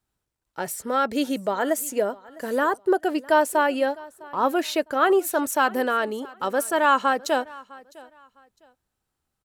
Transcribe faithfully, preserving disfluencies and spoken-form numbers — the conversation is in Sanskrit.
अस्माभिः बालस्य कलात्मकविकासाय आवश्यकानि संसाधनानि, अवसराः च